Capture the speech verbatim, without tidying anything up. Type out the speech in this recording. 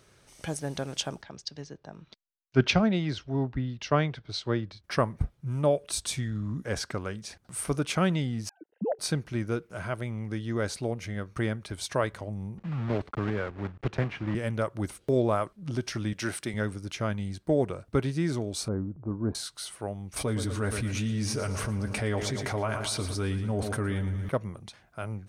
President Donald Trump comes to visit them. The Chinese will be trying to persuade Trump not to escalate. For the Chinese, simply that having the U S launching a preemptive strike on North Korea would potentially end up with fallout literally drifting over the Chinese border. But it is also the risks from flows of refugees and from the chaotic collapse of the North Korean government. And